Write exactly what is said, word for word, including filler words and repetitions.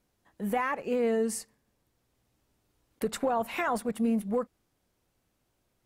That is the twelfth house, which means work